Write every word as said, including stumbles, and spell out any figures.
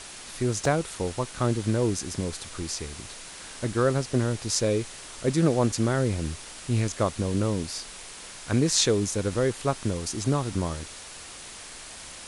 feels doubtful what kind of nose is most appreciated. A girl has been heard to say, "I do not want to marry him, he has got no nose." And this shows that a very flat nose is not admired.